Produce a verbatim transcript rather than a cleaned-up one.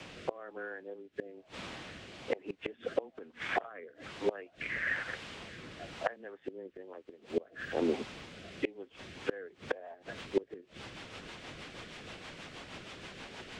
armor and everything, and he just opened fire. Like, I've never seen anything like it in his life. I mean, it was very bad with his